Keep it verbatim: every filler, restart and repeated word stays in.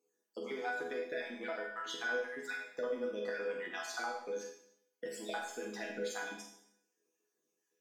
So we have to make them our calories. Like, don't even look at it on your desktop because it's less than ten percent